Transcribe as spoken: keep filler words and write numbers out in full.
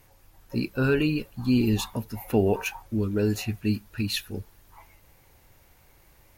The early years of the fort were relatively peaceful.